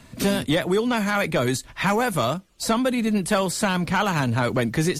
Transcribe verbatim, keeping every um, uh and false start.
Uh, yeah, we all know how it goes. However, somebody didn't tell Sam Callahan how it went, because it's